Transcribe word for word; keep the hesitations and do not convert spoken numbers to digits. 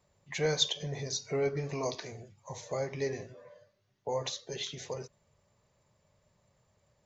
Dressed in his Arabian clothing of white linen, bought specially for his